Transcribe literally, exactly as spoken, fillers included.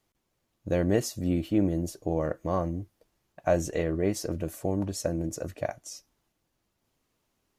Their myths view humans, or "man", as a race of deformed descendants of cats.